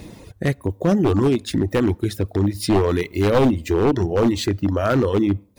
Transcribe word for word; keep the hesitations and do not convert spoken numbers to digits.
Ecco, quando noi ci mettiamo in questa condizione e ogni giorno, ogni settimana, ogni